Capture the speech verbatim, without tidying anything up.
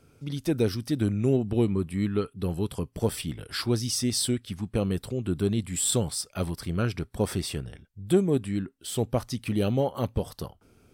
Possibilité d'ajouter de nombreux modules dans votre profil. Choisissez ceux qui vous permettront de donner du sens à votre image de professionnel. Deux modules sont particulièrement importants.